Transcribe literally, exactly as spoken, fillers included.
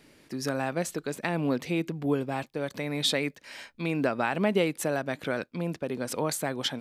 Tűz alá vesztük az elmúlt hét bulvár történéseit, mind a vármegyei celebekről, mind pedig az országosan